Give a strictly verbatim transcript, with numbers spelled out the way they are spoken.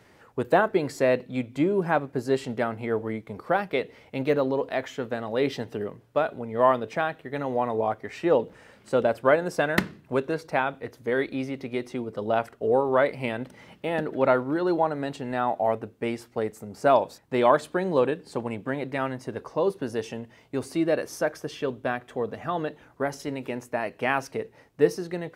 With that being said, you do have a position down here where you can crack it and get a little extra ventilation through. But when you are on the track, you're going to want to lock your shield. So that's right in the center. With this tab, it's very easy to get to with the left or right hand. And what I really want to mention now are the base plates themselves. They are spring loaded, so when you bring it down into the closed position, you'll see that it sucks the shield back toward the helmet, resting against that gasket. This is going to